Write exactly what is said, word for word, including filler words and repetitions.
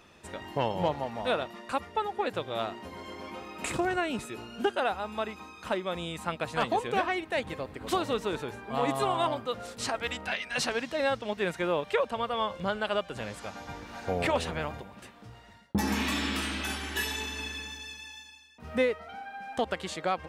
ですか。まあまあまあ。だからカッパの声とかが聞こえないんですよ。だからあんまり会話に参加しないんですよね。本当は入りたいけどってこと。そうですそうですそうです。もういつもは本当喋りたいな喋りたいなと思ってるんですけど、今日たまたま真ん中だったじゃないですか。今日喋ろうと思って。で取った機種が